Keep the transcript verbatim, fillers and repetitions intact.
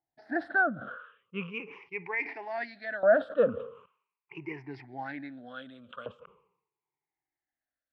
system. You, you, you break the law, you get arrested. He does this whining, whining, pressing.